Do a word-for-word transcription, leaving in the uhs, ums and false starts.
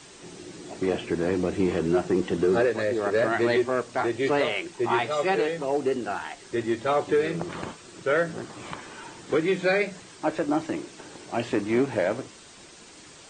yesterday, but he had nothing to do with it. I didn't ask you that. Did you, did you saying. Talk, did you I talk said to it, him? though, didn't I? Did you talk to him, sir? What did you say? I said nothing. I said, you have